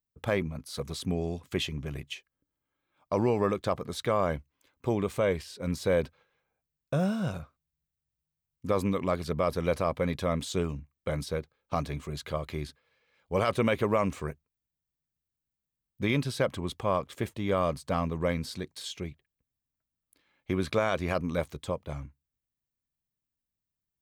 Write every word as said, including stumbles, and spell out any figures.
the pavements of the small fishing village. Aurora looked up at the sky, pulled a face, and said, "Ah." "Doesn't look like it's about to let up any time soon," Ben said, hunting for his car keys. "We'll have to make a run for it." The Interceptor was parked fifty yards down the rain-slicked street. He was glad he hadn't left the top down.